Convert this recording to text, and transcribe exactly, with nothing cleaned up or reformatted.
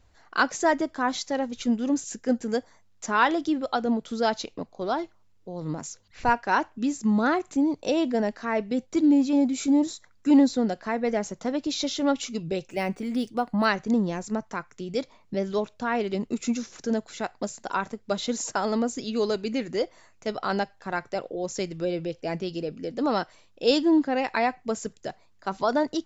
Aksi halde karşı taraf için durum sıkıntılı. Tarla gibi bir adamı tuzağa çekmek kolay olmaz. Fakat biz Martin'in Aegon'a kaybettirmeyeceğini düşünürüz. Günün sonunda kaybederse tabii ki şaşırmam, çünkü beklentili değil. Bak, Martin'in yazma taktiğidir ve Lord Tyrell'in üçüncü fırtına kuşatması da artık başarı sağlaması iyi olabilirdi. Tabii ana karakter olsaydı böyle bir beklentiye girebilirdim ama Aegon Kara'ya ayak basıp da kafadan ilk